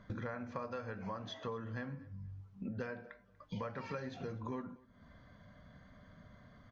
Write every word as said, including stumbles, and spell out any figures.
His grandfather had once told him that butterflies were good